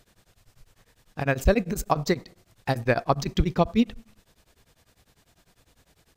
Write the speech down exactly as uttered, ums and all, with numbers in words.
And I'll select this object as the object to be copied.